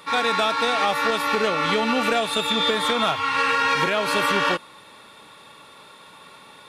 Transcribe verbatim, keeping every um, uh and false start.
Care dată a fost rău. Eu nu vreau să fiu pensionar. Vreau să fiu